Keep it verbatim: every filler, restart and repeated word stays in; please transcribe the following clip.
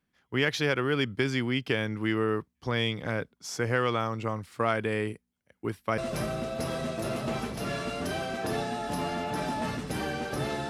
We actually had a really busy weekend. We were playing at Sahara Lounge on Friday with Vi-